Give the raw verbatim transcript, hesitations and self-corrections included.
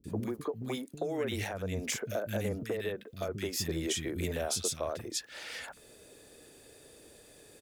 we've got, we already have an, int- uh, an embedded obesity issue in our societies.